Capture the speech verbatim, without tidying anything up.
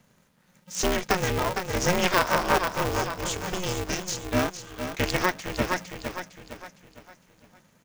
Simultanément, les Émirats arabes ont suprimé une dette qu'elle évacue, évacue, évacue, évacue.